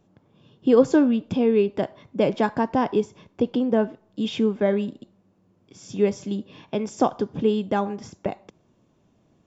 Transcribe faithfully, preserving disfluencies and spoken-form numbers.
he also reiterated that Jakarta is taking the issue very seriously and sought to play down the spat